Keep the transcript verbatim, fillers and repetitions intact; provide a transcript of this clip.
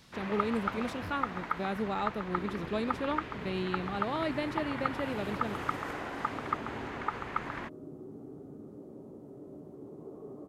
שאמרו לו, הנה זאת אמא שלך, ואז הוא ראה אותה והוא הבין שזאת לא אמא שלו, והיא אמרה לו, אוי, בן שלי, בן שלי, והבן שלהם...